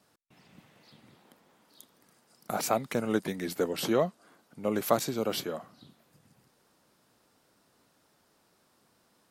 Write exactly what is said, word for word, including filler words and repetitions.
A sant que no li tinguis devoció, no li facis oració.